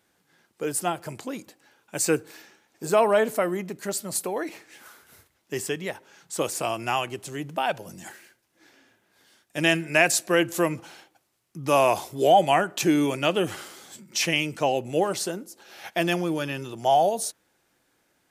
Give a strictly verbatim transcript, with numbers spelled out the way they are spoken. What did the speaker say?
but it's not complete. I said, is it all right if I read the Christmas story? They said, yeah. So, so now I get to read the Bible in there. And then that spread from the Walmart to another chain called Morrison's. And then we went into the malls.